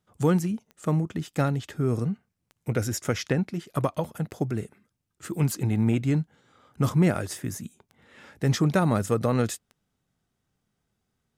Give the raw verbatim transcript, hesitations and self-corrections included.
wollen Sie vermutlich gar nicht hören. Und das ist verständlich, aber auch ein Problem. Für uns in den Medien noch mehr als für Sie. Denn schon damals war Donald